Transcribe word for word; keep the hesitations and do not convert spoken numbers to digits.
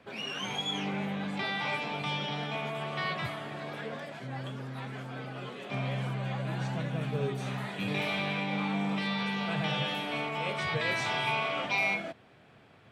H-Base.